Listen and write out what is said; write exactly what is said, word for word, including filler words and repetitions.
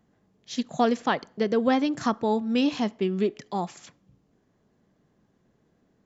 She qualified that the wedding couple may have been ripped off